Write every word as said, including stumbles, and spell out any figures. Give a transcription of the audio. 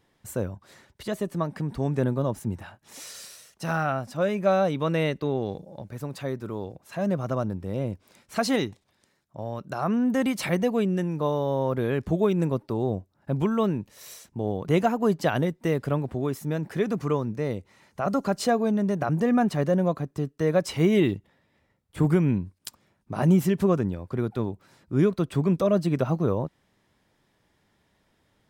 했어요. 피자 세트만큼 도움되는 건 없습니다. 자, 저희가 이번에 또 배송 차일드로 사연을 받아봤는데 사실 어, 남들이 잘 되고 있는 거를 보고 있는 것도 물론 뭐 내가 하고 있지 않을 때 그런 거 보고 있으면 그래도 부러운데 나도 같이 하고 있는데 남들만 잘 되는 것 같을 때가 제일 조금 많이 슬프거든요. 그리고 또 의욕도 조금 떨어지기도 하고요.